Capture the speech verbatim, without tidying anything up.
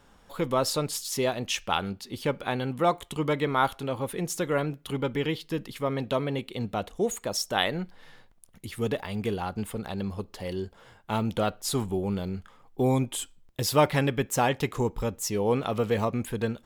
War sonst sehr entspannt. Ich habe einen Vlog drüber gemacht und auch auf Instagram drüber berichtet. Ich war mit Dominik in Bad Hofgastein. Ich wurde eingeladen von einem Hotel, ähm, dort zu wohnen. Und es war keine bezahlte Kooperation, aber wir haben für den